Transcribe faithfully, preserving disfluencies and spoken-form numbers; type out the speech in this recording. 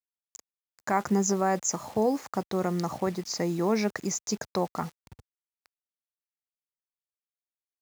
Как называется холл, в котором находится ежик из тик тока?